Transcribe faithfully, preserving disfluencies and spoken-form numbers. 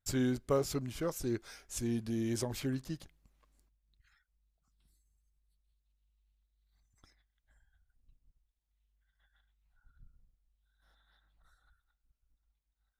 C'est pas somnifères, c'est c'est des anxiolytiques.